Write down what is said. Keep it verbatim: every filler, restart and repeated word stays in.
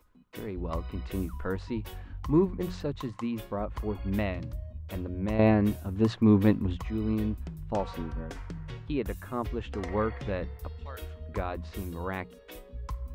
Very well, continued Percy. Movements such as these brought forth men, and the man of this movement was Julian Falsenberg. He had accomplished a work that, apart from God, seemed miraculous.